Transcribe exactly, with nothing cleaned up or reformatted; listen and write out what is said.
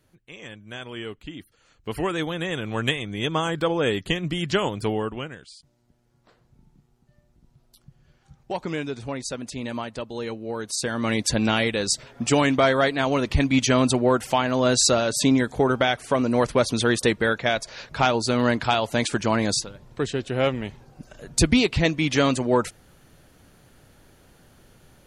and Natalie O'Keefe before they went in and were named the M I A A Ken B. Jones Award winners. Welcome into the twenty seventeen M I A A Awards ceremony tonight, as I'm joined by right now one of the Ken B. Jones Award finalists, uh, senior quarterback from the Northwest Missouri State Bearcats, Kyle Zimmerman. Kyle, thanks for joining us today. Appreciate you having me. To be a Ken B. Jones Award